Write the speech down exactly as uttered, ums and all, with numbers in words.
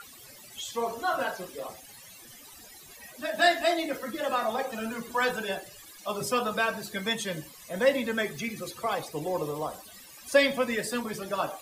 struggle. No, that's of God. They, they, they need to forget about electing a new president of the Southern Baptist Convention, and they need to make Jesus Christ the Lord of their life. Same for the Assemblies of God.